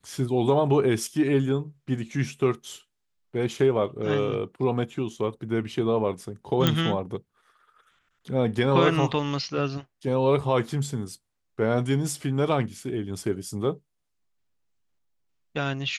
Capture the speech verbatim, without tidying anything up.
Siz o zaman bu eski Alien bir iki üç dört ve şey var. Aynen. E, Prometheus var. Bir de bir şey daha vardı sanki. Hı Covenant mı hı. vardı? Yani genel olarak Covenant ha- olması lazım. genel olarak hakimsiniz. Beğendiğiniz filmler hangisi Alien serisinde? Yani